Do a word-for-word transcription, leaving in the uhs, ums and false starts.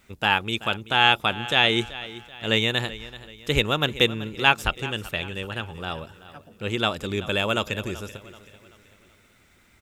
ต่างๆมีขวัญตาขวัญใจอะไรเงี้ยนะฮะจะเห็นว่ามันเป็นรากศัพท์ที่มันแฝงอยู่ในวัฒนธรรมของเราอะโดยที่เราอาจจะลืมไปแล้วว่าเราเคยนับถือ